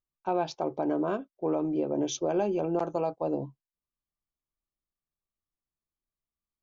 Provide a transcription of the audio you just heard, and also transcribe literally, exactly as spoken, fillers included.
Abasta el Panamà, Colòmbia, Veneçuela i el nord de l'Equador.